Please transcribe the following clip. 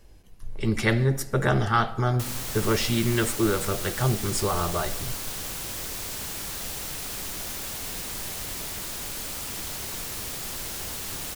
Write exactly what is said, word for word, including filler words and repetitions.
In Chemnitz begann Hartmann, für verschiedene frühe Fabrikanten zu arbeiten.